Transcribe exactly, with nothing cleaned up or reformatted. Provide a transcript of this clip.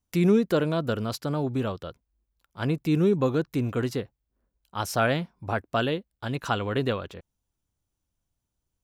तिनूय तरंगां धरनासतना उबीं रावतात. आनी तिनूय भगत तीनकडेचे. आसाळें, भाटपाले आनी खालवडें देवाचे.